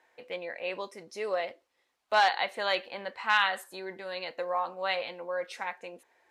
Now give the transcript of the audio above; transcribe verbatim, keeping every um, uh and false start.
then you're able to do it. But I feel like in the past, you were doing it the wrong way, and we're attracting